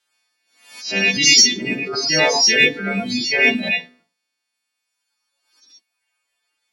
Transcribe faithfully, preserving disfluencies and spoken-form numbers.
C'est disciplines aussi anciennes que la musique elle-même.